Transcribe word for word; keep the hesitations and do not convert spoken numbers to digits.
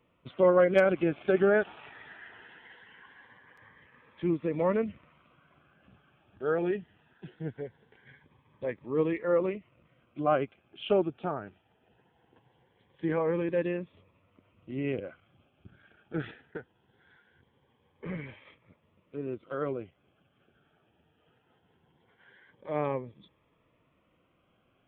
the store right now to get cigarettes. Tuesday morning. Early. Like really early. Like, show the time. See how early that is? Yeah. It is early. Um,